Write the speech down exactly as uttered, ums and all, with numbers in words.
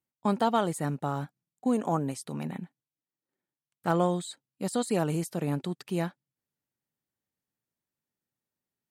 on tavallisempaa kuin onnistuminen. Talous- ja sosiaalihistorian tutkija